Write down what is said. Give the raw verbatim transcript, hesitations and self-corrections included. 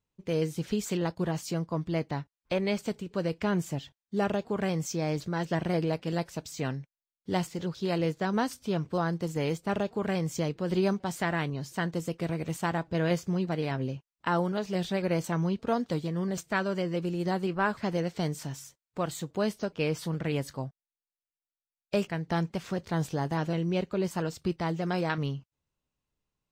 Es difícil la curación completa. En este tipo de cáncer, la recurrencia es más la regla que la excepción. La cirugía les da más tiempo antes de esta recurrencia y podrían pasar años antes de que regresara, pero es muy variable. A unos les regresa muy pronto y en un estado de debilidad y baja de defensas. Por supuesto que es un riesgo. El cantante fue trasladado el miércoles al hospital de Miami.